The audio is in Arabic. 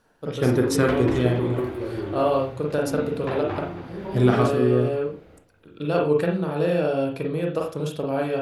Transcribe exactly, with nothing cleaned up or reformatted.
عشان بس كنت تتثبت ناوي يعني. اه كنت هتثبت ولا لأ. إيه اللي حصل بقى؟ آه لا، وكان عليا كمية ضغط مش طبيعية.